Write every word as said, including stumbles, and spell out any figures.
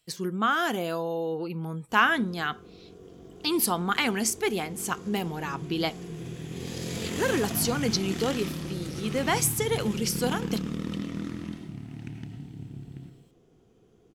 sul mare o in montagna. Insomma, è un'esperienza memorabile. La relazione genitori e figli deve essere un ristorante